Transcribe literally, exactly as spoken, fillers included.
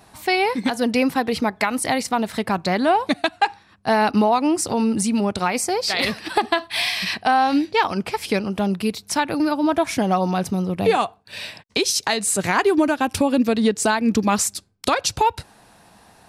Also in dem Fall bin ich mal ganz ehrlich, es war eine Frikadelle. äh, morgens um sieben Uhr dreißig. Geil. ähm, ja, und ein Käffchen. Und dann geht die Zeit irgendwie auch immer doch schneller um, als man so denkt. Ja. Ich als Radiomoderatorin würde jetzt sagen, du machst Deutschpop.